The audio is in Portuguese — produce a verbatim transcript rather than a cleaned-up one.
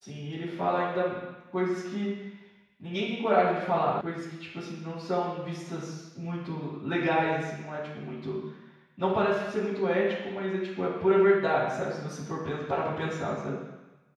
Sim, ele fala ainda coisas que ninguém tem coragem de falar, coisas que, tipo assim, não são vistas muito legais, assim, não é, tipo, muito... Não parece ser muito ético, mas é, tipo, é pura verdade, sabe? Se você for pens- parar pra pensar, sabe?